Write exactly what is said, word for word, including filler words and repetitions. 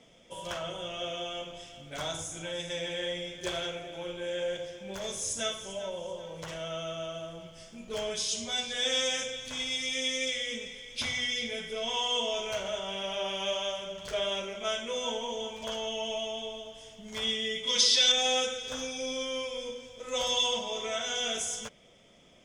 نصر حیدر گل مصطفایم دشمن دین کینه دارد بر من و ما می کشد او راه و رسم